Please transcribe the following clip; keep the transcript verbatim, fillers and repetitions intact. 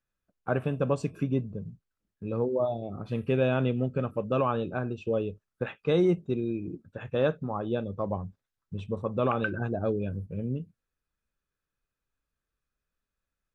عارف انت بثق فيه جدا، اللي هو عشان كده يعني ممكن افضله عن الاهلي شويه في حكايه ال... في حكايات معينه طبعا، مش بفضله عن الاهلي قوي يعني، فاهمني.